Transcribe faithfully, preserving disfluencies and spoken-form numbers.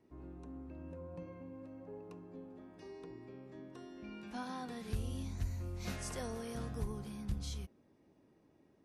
Poverty, still your golden